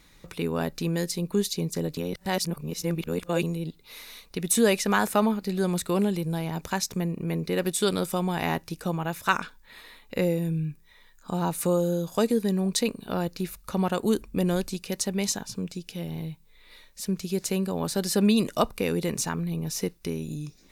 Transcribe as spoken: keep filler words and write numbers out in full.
oplever, at de er med til en gudstjeneste, eller de er sådan nogle stemme, og egentlig, det betyder ikke så meget for mig, det lyder måske underligt, når jeg er præst, men, men det, der betyder noget for mig, er, at de kommer derfra, øh, og har fået rykket ved nogle ting, og at de kommer derud med noget, de kan tage med sig, som de kan, som de kan tænke over. Så er det så min opgave i den sammenhæng, at sætte det i,